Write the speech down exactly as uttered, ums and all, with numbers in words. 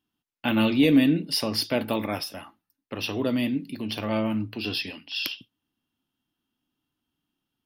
En el Iemen se'ls perd el rastre, però segurament hi conservaven possessions.